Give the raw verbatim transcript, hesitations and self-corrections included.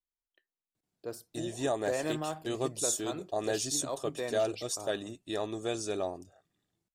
Il vit en Afrique, Europe du Sud, en Asie subtropicale, Australie et en Nouvelle-Zélande.